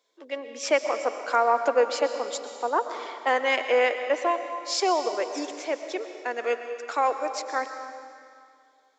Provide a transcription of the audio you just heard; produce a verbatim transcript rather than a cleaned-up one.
Bugün bir şey konuştuk, kahvaltıda böyle bir şey konuştuk falan. Yani e, mesela şey olur böyle ilk tepkim hani böyle kavga çıkart